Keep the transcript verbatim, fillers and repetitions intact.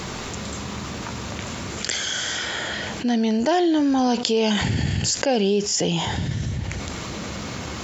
на миндальном молоке с корицей.